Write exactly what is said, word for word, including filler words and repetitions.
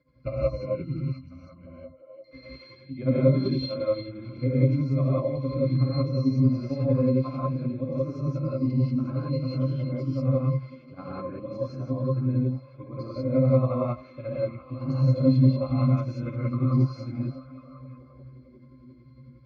Ja, natürlich. Wenn es aber auch dazu kam, dass es eine Vorwelt haben muss, dass es also nicht eine Entscheidung war. Ja, wenn man es auch findet, aber man hat es natürlich auch anders, dass es